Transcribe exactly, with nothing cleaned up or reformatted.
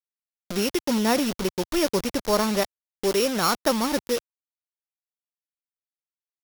வீட்டுக்கு முன்னாடி இப்படி குப்பைய கொட்டிட்டு போறாங்க. ஒரே நாத்தமா இருக்கு.